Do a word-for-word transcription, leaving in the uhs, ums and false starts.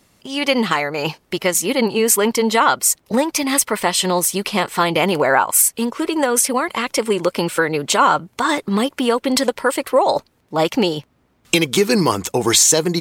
You didn't hire me because you didn't use LinkedIn Jobs. LinkedIn has professionals you can't find anywhere else, including those who aren't actively looking for a new job, but might be open to the perfect role, like me. In a given month, over seventy